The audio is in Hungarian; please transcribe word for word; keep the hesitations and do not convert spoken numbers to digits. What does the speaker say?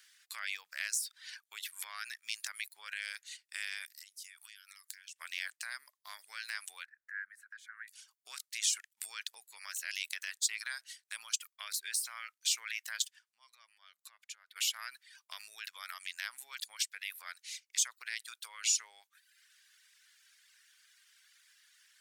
sokkal jobb ez, hogy van, mint amikor ö, ö, egy olyan lakásban éltem, ahol nem volt. Természetesen, hogy ott is volt okom az elégedettségre, de most az összehasonlítást magammal kapcsolatosan a múltban, ami nem volt, most pedig van. És akkor egy utolsó